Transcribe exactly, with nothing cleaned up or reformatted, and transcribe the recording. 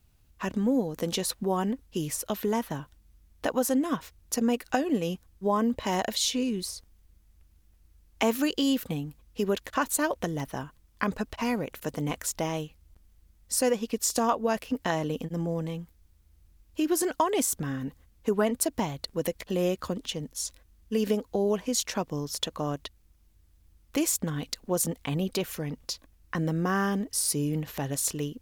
had more than just one piece of leather that was enough to make only one pair of shoes. Every evening he would cut out the leather and prepare it for the next day, so that he could start working early in the morning. He was an honest man who went to bed with a clear conscience, leaving all his troubles to God. This night wasn't any different, and the man soon fell asleep.